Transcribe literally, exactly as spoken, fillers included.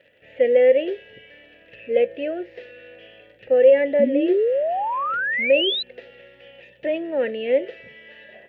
celery, lettuce, coriander leaves, mint, spring onion,